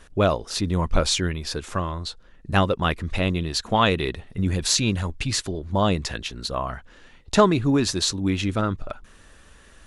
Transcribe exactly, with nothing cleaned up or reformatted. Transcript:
"Well, Signor Pastrini," said Franz, "now that my companion is quieted, and you have seen how peaceful my intentions are, tell me who is this Luigi Vampa?"